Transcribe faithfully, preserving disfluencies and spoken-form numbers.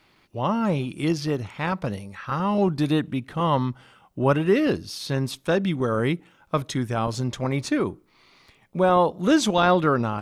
Why is it happening? How did it become what it is since February of two thousand twenty-two? Well, Liz Wilder and I